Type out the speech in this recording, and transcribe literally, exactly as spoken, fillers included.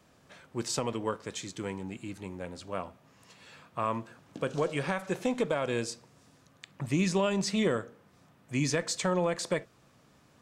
with some of the work that she's doing in the evening then as well. Um, but what you have to think about is these lines here, these external expectations,